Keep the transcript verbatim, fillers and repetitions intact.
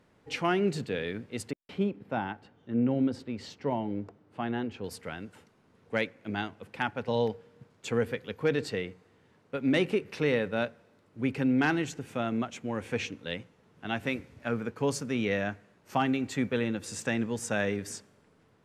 trying to do is to keep that enormously strong financial strength, great amount of capital, terrific liquidity, but make it clear that we can manage the firm much more efficiently. And I think over the course of the year, finding two billion of sustainable saves,